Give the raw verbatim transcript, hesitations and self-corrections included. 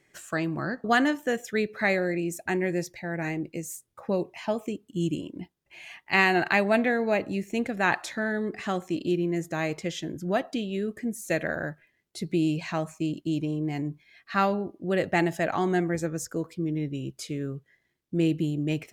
framework. One of the three priorities under this paradigm is, quote, healthy eating. And I wonder what you think of that term, healthy eating, as dietitians. What do you consider to be healthy eating, and how would it benefit all members of a school community to maybe make